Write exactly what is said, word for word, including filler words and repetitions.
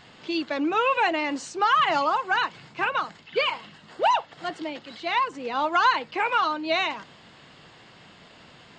Keep it moving and smile. All right. Come on. Yeah. Woo! Let's make it jazzy. All right. Come on. Yeah.